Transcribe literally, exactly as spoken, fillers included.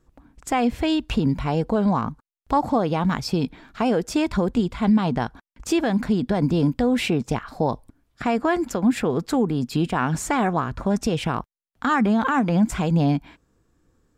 在非品牌官网，包括亚马逊，还有街头地摊卖的，基本可以断定都是假货。海关总署助理局长塞尔瓦托介绍，二零二零财年